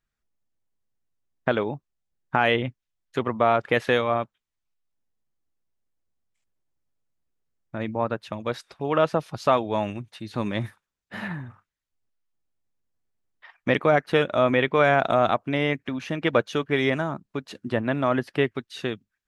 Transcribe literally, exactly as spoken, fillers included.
Hello. हाय। सुप्रभात, कैसे हो आप? मैं भी बहुत अच्छा हूँ, बस थोड़ा सा फंसा हुआ हूँ चीज़ों में। मेरे को एक्चुअल मेरे को अ, अ, अपने ट्यूशन के बच्चों के लिए ना कुछ जनरल नॉलेज के कुछ